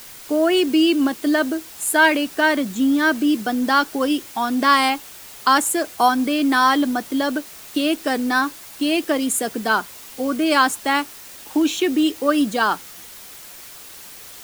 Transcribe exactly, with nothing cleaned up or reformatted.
कोई बी मतलब साढ़े घर जि'यां भी बंदा कोई औंदा ऐ, अस औंदे नाल मतलब केह् करना, केह् करी सकदा, ओह्दे आस्तै खुश बी होई जा।